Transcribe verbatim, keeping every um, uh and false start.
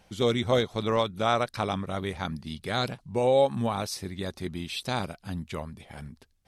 گزاری‌های خود را در قلمرو همدیگر با مؤثریت بیشتر انجام دهند.